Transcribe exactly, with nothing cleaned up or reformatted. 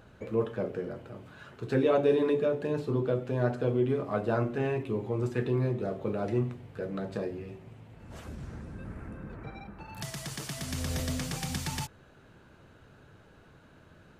Upload करते रहता हूँ। तो चलिए और देरी नहीं करते हैं, शुरू करते हैं आज का वीडियो और जानते हैं कि वो कौन सा सेटिंग है जो आपको लाजिम करना चाहिए।